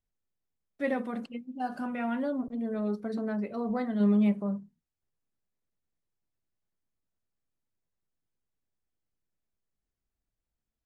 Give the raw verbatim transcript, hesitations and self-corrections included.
Pero porque o sea, cambiaban los, los personajes, o bueno, los muñecos.